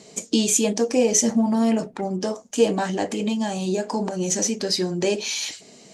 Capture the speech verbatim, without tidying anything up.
Y siento que ese es uno de los puntos que más la tienen a ella como en esa situación